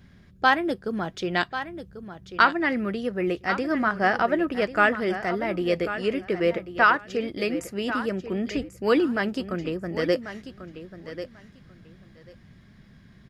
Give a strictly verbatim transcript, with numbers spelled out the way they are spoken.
பரனுக்கு மாற்றினான். பரனுக்கு மாற்றினான். அவனால் முடியவில்லை. அதிகமாக அவனுடைய கால்கள் தள்ளாடியது. இருட்டு வேறு. டார்ச்சில் லென்ஸ் வீரியம் குன்றி ஒளி மங்கிக் கொண்டே வந்தது.